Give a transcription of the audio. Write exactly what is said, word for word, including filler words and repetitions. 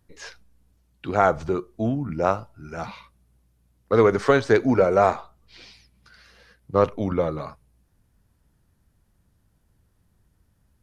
to have the ooh la la. By the way, the French say ooh la la, not ooh la la.